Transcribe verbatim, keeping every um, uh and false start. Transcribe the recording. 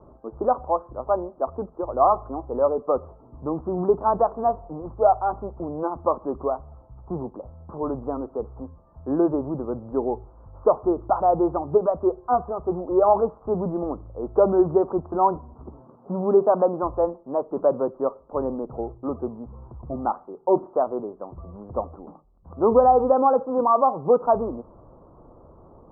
aussi leurs proches, leur famille, leur culture, leur influence et leur époque. Donc si vous voulez créer un personnage, une histoire, un film ou n'importe quoi, s'il vous plaît, pour le bien de celle-ci, levez-vous de votre bureau. Sortez, parlez à des gens, débattez, influencez-vous et enrichissez-vous du monde. Et comme le disait Fritz Lang, si vous voulez faire de la mise en scène, n'achetez pas de voiture, prenez le métro, l'autobus ou marchez, observez les gens qui vous entourent. Donc voilà, évidemment là-dessus j'aimerais avoir votre avis.